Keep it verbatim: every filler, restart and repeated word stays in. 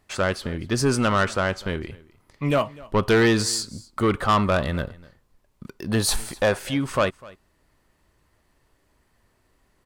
martial arts movie. This isn't a martial arts movie. No. But there is good combat in it. There's f- a few fights.